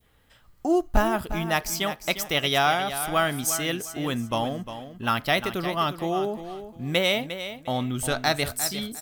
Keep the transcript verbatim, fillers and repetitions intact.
ou par une action extérieure, soit un missile ou une bombe. L'enquête est toujours en cours, mais on nous a avertis